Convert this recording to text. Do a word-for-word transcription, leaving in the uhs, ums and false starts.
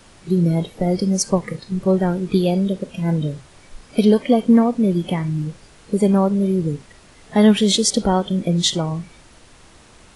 Green Head felt in his pocket and pulled out the end of a candle. It looked like an ordinary candle, with an ordinary wick, and it was just about an inch long.